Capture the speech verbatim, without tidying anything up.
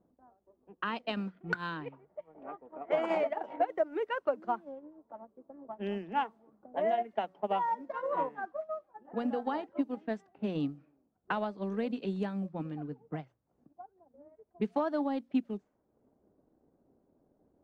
I am mine. Eh, dah mereka kau. Hmm, nah, anda ni tak apa. When the white people first came, I was already a young woman with breasts. Before the white people